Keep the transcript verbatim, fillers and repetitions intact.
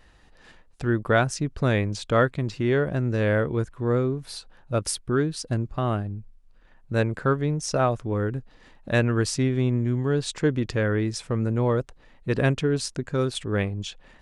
Through grassy plains darkened here and there with groves of spruce and pine, then curving southward and receiving numerous tributaries from the north, it enters the coast range